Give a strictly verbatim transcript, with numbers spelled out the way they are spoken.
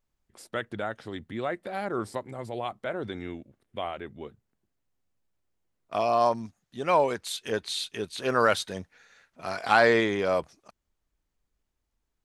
expect it to actually be like that, or something that was a lot better than you thought it would? Um, you know, it's it's it's interesting. Uh, I uh,